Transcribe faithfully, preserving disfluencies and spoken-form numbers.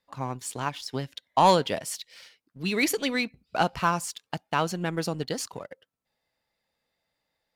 com slash Swiftologist. We recently re- uh, passed a thousand members on the Discord.